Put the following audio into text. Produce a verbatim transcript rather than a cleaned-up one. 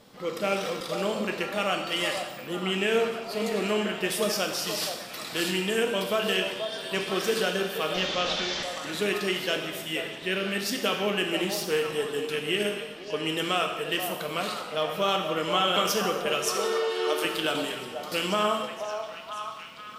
Total, au nombre de quarante et un. Les mineurs sont au nombre de soixante-six. Les mineurs, on va les déposer dans leur famille parce qu'ils ont été identifiés. Je remercie d'abord le ministre de l'Intérieur, communément appelé Fokamak, d'avoir vraiment lancé l'opération avec la mairie. Vraiment,